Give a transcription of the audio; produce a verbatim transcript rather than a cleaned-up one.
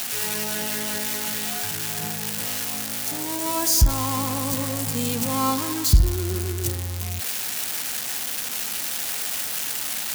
多少的往事